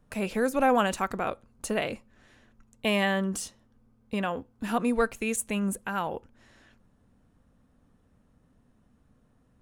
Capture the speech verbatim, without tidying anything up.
okay, here's what I want to talk about today. And, you know, help me work these things out.